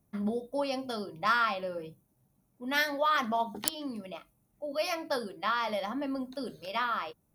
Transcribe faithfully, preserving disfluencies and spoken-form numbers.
บุ๊กกูยังตื่นได้เลยกูนั่งวาดบล็อกกิ้งอยู่เนี่ยกูก็ยังตื่นได้เลยแล้วทำไมมึงตื่นไม่ได้